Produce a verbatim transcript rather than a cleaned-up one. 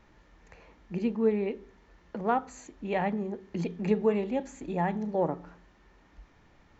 Григорий Лепс и Ани, Григорий Лепс и Ани Лорак.